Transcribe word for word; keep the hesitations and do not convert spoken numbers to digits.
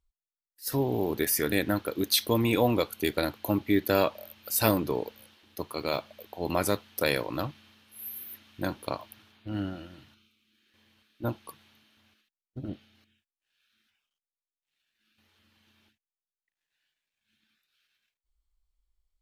そうですよね。なんか打ち込み音楽っていうか、なんかコンピューターサウンドとかがこう混ざったような、なんか、うん、なんか、うん、